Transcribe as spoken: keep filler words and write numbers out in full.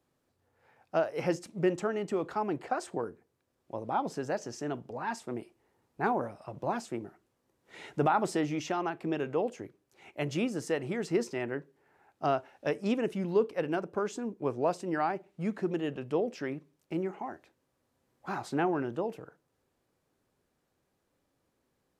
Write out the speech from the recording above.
uh, has been turned into a common cuss word. Well, the Bible says that's a sin of blasphemy. Now we're a, a blasphemer. The Bible says you shall not commit adultery. And Jesus said, here's His standard. Uh, uh, even if you look at another person with lust in your eye, you committed adultery in your heart. Wow, so now we're an adulterer.